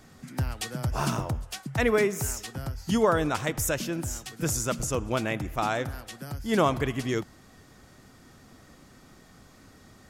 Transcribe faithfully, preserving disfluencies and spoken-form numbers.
Not with us. Wow. Anyways, with us. You are in the Hype Sessions. This is episode one ninety-five. You know I'm going to give you a